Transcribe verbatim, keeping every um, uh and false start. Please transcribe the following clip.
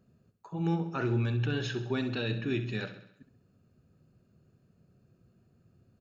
Como argumentó en su cuenta de Twitter,